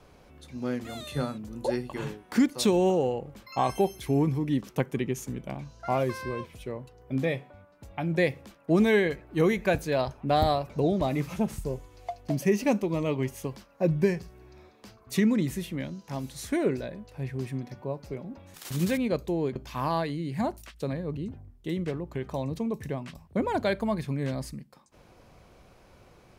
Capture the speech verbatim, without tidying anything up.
정말 명쾌한 문제 해결. 그쵸. 아, 꼭 좋은 후기 부탁드리겠습니다. 아이, 수고하십시오. 안돼 안돼 오늘 여기까지야. 나 너무 많이 받았어. 지금 세 시간 동안 하고 있어. 안돼. 질문이 있으시면 다음 주 수요일날 다시 오시면 될 것 같고요. 문쟁이가 또 다 이 해놨잖아요. 여기 게임별로 글카 어느 정도 필요한가, 얼마나 깔끔하게 정리를 해놨습니까?